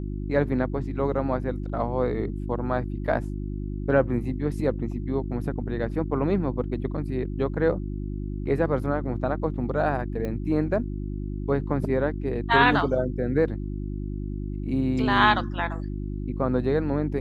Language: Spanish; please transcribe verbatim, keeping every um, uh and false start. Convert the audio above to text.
y al final pues sí logramos hacer el trabajo de forma eficaz. Pero al principio sí, al principio hubo como esa complicación por lo mismo, porque yo considero, yo creo que esas personas como están acostumbradas a que le entiendan, pues considera que todo el mundo Claro, le va a entender. Y, claro, claro. y cuando llega el momento